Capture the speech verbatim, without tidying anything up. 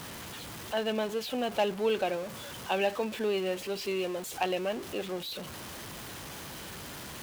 Además de su natal búlgaro, habla con fluidez los idiomas alemán y ruso.